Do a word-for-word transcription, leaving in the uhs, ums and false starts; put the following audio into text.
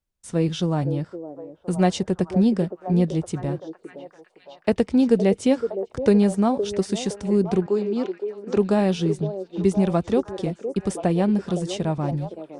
в своих желаниях, значит, эта книга не для тебя. Эта книга для тех, кто не знал, что существует другой мир, другая жизнь, без нервотрепки и постоянных разочарований.